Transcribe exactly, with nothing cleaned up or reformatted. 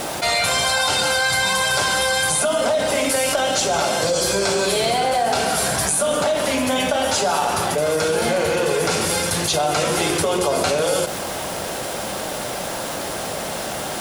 Chả hết tình tôi còn nhớ.